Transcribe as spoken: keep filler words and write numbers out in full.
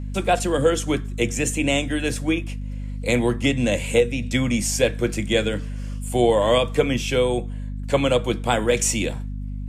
I got to rehearse with Existing Anger this week, and we're getting a heavy-duty set put together for our upcoming show coming up with Pyrexia.